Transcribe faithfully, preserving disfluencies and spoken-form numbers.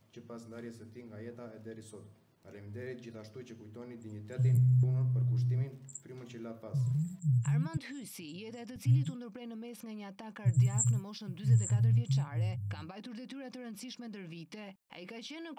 Ce pasnare să ting aieta ederisod. Alemdere gjithashtu që kujtoni dinjitetin, punën, përkushtimin, frymën që la pas. Armand Hysi, jeta e të cilit u ndërprej në mes nga një atak kardiak në moshën njëzet e katër vjeçare, ka mbajtur detyra të rëndësishme ndër vite. Ai ka qenë në